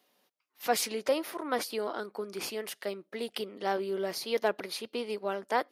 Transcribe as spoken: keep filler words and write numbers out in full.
Facilitar informació en condicions que impliquin la violació del principi d'igualtat